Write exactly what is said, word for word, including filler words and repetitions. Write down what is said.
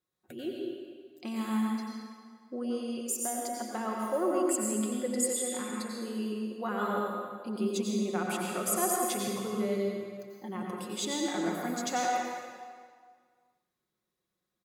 And we spent about four weeks making the decision actively while engaging in the adoption process, which included an application, a reference check,